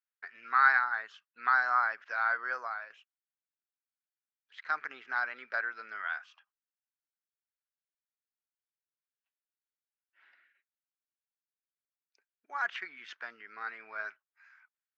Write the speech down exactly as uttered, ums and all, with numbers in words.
in my eyes, my life, that I realized this company's not any better than the rest. Watch who you spend your money with.